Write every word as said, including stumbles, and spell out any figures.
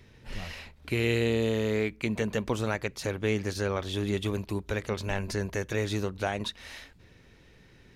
que, que intentem pues, donar aquest servei des de la regidoria de joventut perquè els nens entre tres i dotze anys